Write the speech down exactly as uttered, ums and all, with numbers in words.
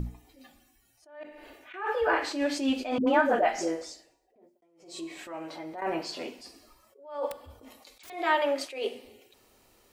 So, have you actually received any other letters concerning this issue from ten Downing Street? Well, ten Downing Street